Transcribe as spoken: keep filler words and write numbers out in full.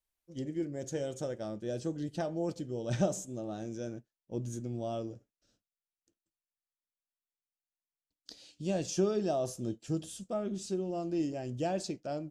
Yeni bir meta yaratarak anlatıyor. Yani çok Rick and Morty bir olay aslında bence hani o dizinin varlığı. Ya şöyle aslında kötü süper güçleri olan değil yani gerçekten